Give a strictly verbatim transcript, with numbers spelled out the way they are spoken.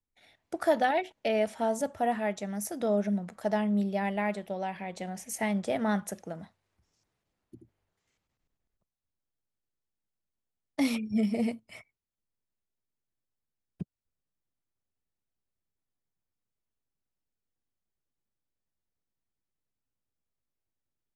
Bu kadar e, fazla para harcaması doğru mu? Bu kadar milyarlarca dolar harcaması sence mantıklı mı?